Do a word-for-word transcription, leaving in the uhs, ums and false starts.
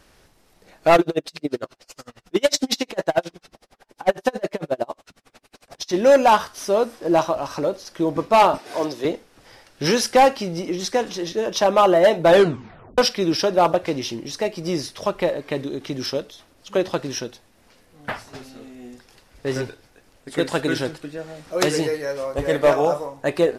غالبا تجي منه ויש מי שכתב על צד הקבלה שלא לחצות, לחלוץ, qu'on ne peut pas enlever jusqu'à qu'il dit jusqu'à שאמר להם בהם שלוש קידושות וארבע קדישים, jusqu'à qu'ils disent trois קידושות. C'est quoi les trois קידושות? Vas-y. C'est quoi les trois קידושות? Vas-y. Laquelle barreau? Laquelle